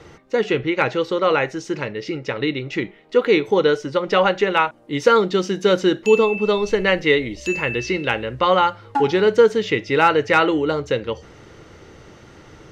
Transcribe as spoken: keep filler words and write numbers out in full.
在选皮卡丘收到来自斯坦的信奖励领取，就可以获得时装交换券啦。以上就是这次扑通扑通圣诞节与斯坦的信懒人包啦。我觉得这次雪吉拉的加入让整个